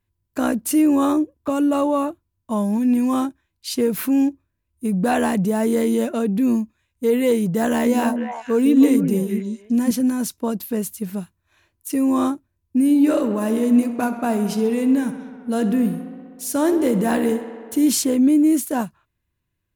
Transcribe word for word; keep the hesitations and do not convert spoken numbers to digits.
kan tí wọ́n ń kọ́ lọ́wọ́ ọ̀hún ni wọ́n ṣe fún ìgbáradì ayẹyẹ ọdún eré ìdárayá orílẹ̀-èdè yìí National Sports Festival tí wọ́n ní yóò wáyé ní pápá ìṣeré náà lọ́dún yìí. Sunday Dare tí í ṣe mínísítà